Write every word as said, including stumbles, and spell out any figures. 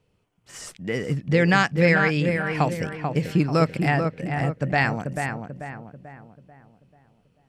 they're not they're very, not very healthy, healthy if you look, if you at, look at, at the balance. The balance.